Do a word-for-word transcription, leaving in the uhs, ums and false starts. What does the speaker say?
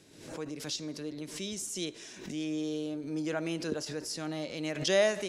poi di rifacimento degli infissi, di miglioramento della situazione energetica.